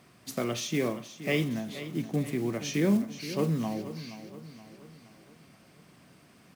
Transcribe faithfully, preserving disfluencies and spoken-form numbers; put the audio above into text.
Instal·lació, eines i configuració són nous.